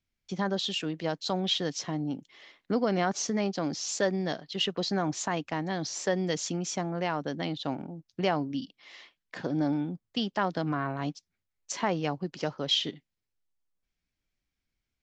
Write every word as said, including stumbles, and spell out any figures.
其他都是属于比较中式的餐饮。如果你要吃那种生的，就是不是那种晒干那种生的新香料的那种料理，可能地道的马来菜肴会比较合适。